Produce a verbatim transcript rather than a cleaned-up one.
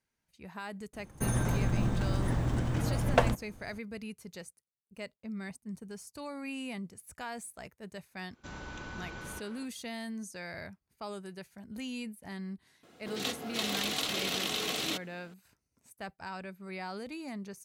if you had Detective City of Angels, it's just a nice way for everybody to just get immersed into the story and discuss like the different like solutions or follow the different leads, and it'll just be a nice way to sort of step out of reality and just